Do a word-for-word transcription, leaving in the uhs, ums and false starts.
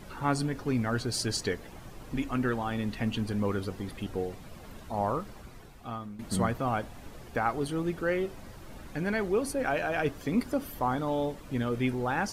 cosmically narcissistic the underlying intentions and motives of these people are. Um, mm. So I thought that was really great. And then I will say, I, I, I think the final, you know, the last